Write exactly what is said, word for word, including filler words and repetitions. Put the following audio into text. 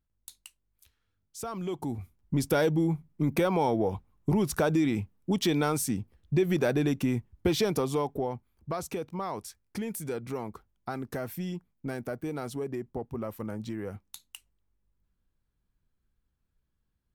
Sam Loco, Mister Ebu, Nkem Owo, Ruth Kadiri, Uche Nancy, David Adeleke, Patient Ozokwo, Basket Mouth, Clint the Drunk, and Kafi na entertainers where they popular for Nigeria.